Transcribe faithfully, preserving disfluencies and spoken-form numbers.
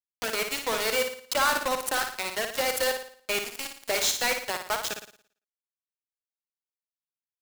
पळयती पळयत चार बॉक्सां Energizer L E D flashlight घालपाक शकता.